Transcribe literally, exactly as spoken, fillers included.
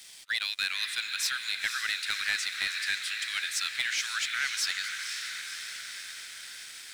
read all that often, but certainly everybody in Tallahassee pays attention to it. It's uh, Peter Schorsch, and I would say his